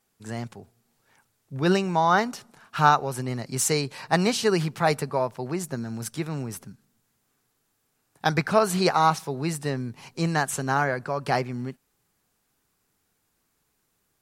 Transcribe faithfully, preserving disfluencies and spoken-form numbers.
Example. Willing mind, heart wasn't in it. You see, initially he prayed to God for wisdom and was given wisdom. And because he asked for wisdom in that scenario, God gave him